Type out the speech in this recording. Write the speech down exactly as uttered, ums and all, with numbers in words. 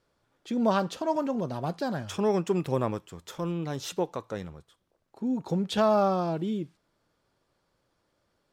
지금 뭐 한 천억 원 정도 남았잖아요. 천억 원 좀 더 남았죠. 천 한 십억 가까이 남았죠. 그 검찰이